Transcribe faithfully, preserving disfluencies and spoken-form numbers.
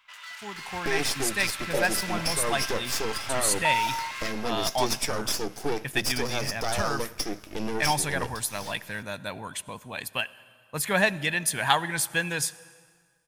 for the coronation stakes, because that's the one most likely to stay uh, on the turf, so quick, if they do indeed have turf. And also got a horse that I like there that, that works both ways. But let's go ahead and get into it. How are we going to spin this